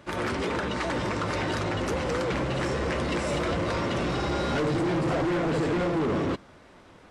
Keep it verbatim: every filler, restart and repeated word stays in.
Aí os meninos estavam chegando.